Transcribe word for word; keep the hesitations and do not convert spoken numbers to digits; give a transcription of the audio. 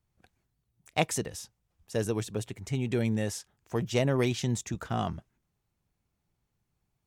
Exodus says that we're supposed to continue doing this for generations to come.